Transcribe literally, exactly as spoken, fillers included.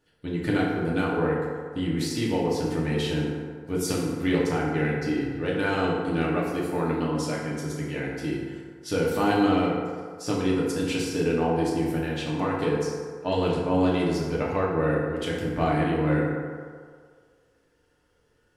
When you connect with the network, you receive all this information with some real-time guarantee. Right now, you know, roughly four hundred milliseconds is the guarantee. So if I'm uh, somebody that's interested in all these new financial markets, all I, all I need is a bit of hardware, which I can buy anywhere.